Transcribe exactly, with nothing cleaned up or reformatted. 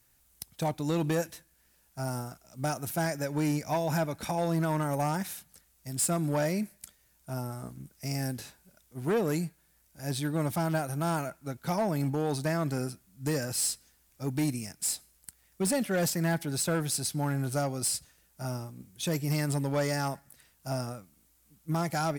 Talked a little bit uh, about the fact that we all have a calling on our life in some way. Um, and really, as you're going to find out tonight, the calling boils down to this: obedience. It was interesting after the service this morning as I was um, shaking hands on the way out. Uh, Mike Ivy